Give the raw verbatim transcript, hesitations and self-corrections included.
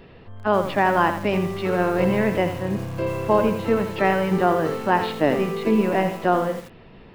Ultralight beams duo in iridescence, forty-two Australian dollars slash thirty-two U S dollars.